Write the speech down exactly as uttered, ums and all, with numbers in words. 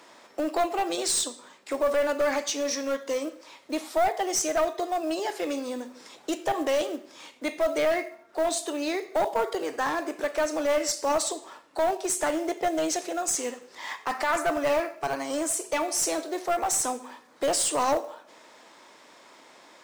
um compromisso que o governador Ratinho Júnior tem de fortalecer a autonomia feminina e também de poder construir oportunidade para que as mulheres possam conquistar independência financeira. A Casa da Mulher Paranaense é um centro de formação pessoal,